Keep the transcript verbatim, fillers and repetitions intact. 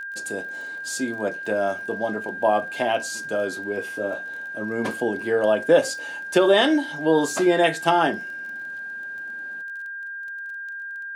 to see what uh, the wonderful Bob Katz does with uh, a room full of gear like this. Till then, we'll see you next time.